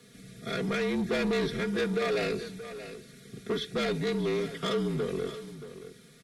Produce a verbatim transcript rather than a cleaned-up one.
And my income is one hundred dollars. Krishna give me one thousand dollars.